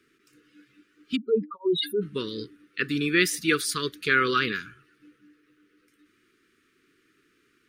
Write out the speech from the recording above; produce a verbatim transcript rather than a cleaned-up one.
He played college football at the University of South Carolina.